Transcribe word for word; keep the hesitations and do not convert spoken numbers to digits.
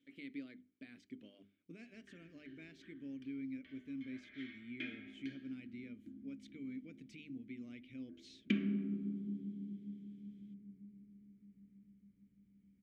It can't be like basketball. Well, that, that's what I like basketball, doing it within basically the year. So you have an idea of what's going, what the team will be like helps.